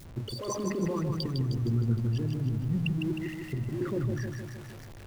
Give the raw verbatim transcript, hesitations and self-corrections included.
trois cent quarante-quinze de Madame Jeanne Dubié et Défense.